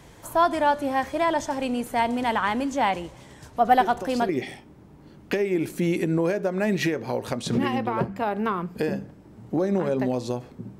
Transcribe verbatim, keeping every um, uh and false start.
صادراتها خلال شهر نيسان من العام الجاري. وبلغت قيمة تصريح قايل في انه هذا منين جاب هول خمسة مليون دولار؟ نائب عكار. نعم. ايه وينه الموظف؟